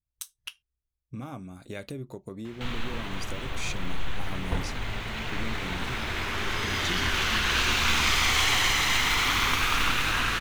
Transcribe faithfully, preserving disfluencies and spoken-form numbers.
Maama yata ebikopo by'eibumba by'erangi zitarikushushana aha meeza.